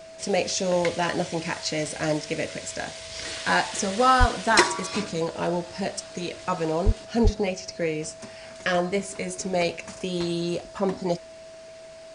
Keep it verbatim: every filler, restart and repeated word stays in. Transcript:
to make sure that nothing catches and give it a quick stir. Uh, so while that is cooking, I will put the oven on, one hundred eighty degrees, and this is to make the pumpernickel